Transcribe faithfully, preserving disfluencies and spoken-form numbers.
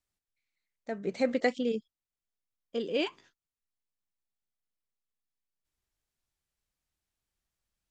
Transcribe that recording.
طب بتحبي تاكلي ايه؟ الايه؟